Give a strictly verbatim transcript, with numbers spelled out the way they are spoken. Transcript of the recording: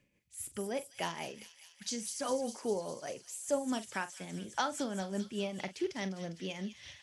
split guide, which is so cool. Like, so much props to him. He's also an Olympian, a two-time Olympian.